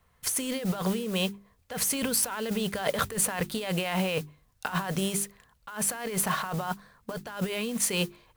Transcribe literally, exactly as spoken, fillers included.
تفسیر بغوی میں تفسیر الثعلبی کا اختصار کیا گیا ہے۔ احادیث، آثار صحابہ و تابعین سے